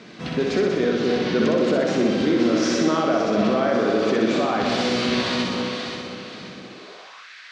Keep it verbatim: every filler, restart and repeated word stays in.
The truth is that the boat's actually beating the snot out of the driver that's inside.